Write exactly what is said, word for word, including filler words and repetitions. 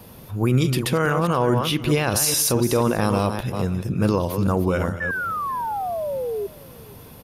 We need to turn on our G P S so we don't end up in the middle of nowhere.